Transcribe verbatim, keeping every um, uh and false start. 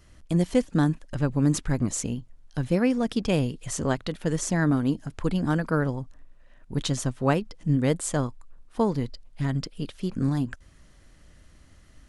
In the fifth month of a woman's pregnancy, a very lucky day is selected for the ceremony of putting on a girdle, which is of white and red silk, folded and eight feet in length.